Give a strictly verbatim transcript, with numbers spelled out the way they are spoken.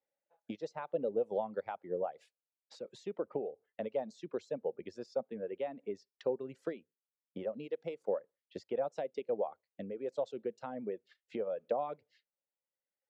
you just happen to live a longer, happier life. So super cool. And again, super simple, because this is something that, again, is totally free. You don't need to pay for it. Just get outside, take a walk. And maybe it's also a good time with, if you have a dog,